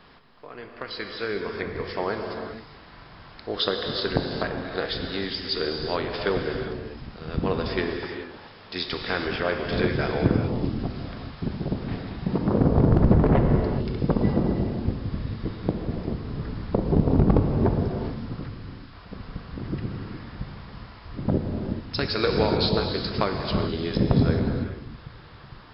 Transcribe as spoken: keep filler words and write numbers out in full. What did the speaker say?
Quite an impressive zoom, I think you'll find. Also considering the fact that you can actually use the zoom while you're filming. Uh, one of the few digital cameras you're able to do that on. It takes a little while to snap into focus when you're using the zoom.